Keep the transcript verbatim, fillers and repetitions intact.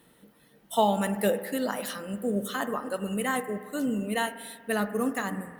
พอมันเกิดขึ้นหลายครั้งกูคาดหวังกับมึงไม่ได้กูพึ่งมึงไม่ได้เวลากูต้องการมึง